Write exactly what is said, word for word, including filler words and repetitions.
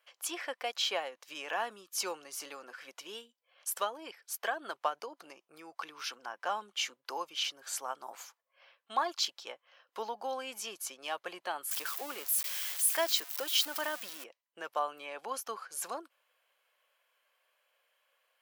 тихо качают веерами темно-зеленых ветвей, стволы их странно подобны неуклюжим ногам чудовищных слонов. Мальчики, полуголые дети неаполитанских улиц, скачут точно воробьи, наполняя воздух звон